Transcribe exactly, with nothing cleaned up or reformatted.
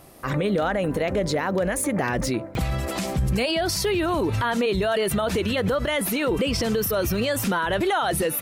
A melhor a entrega de água na cidade. Nails to You, a melhor esmalteria do Brasil, deixando suas unhas maravilhosas.